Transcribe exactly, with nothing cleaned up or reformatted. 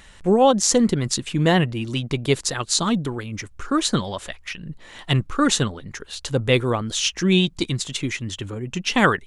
Broad sentiments of humanity lead to gifts outside the range of personal affection and personal interest, to the beggar on the street, to institutions devoted to charity.